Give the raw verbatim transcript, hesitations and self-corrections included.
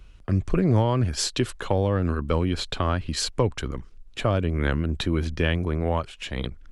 And putting on his stiff collar and rebellious tie, he spoke to them, chiding them, and to his dangling watch chain.